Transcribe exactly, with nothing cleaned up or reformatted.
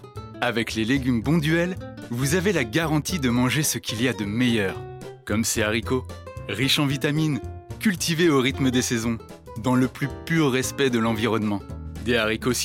Avec les légumes Bonduelle, vous avez la garantie de manger ce qu'il y a de meilleur, comme ces haricots, riches en vitamines, cultivés au rythme des saisons, dans le plus pur respect de l'environnement. Des haricots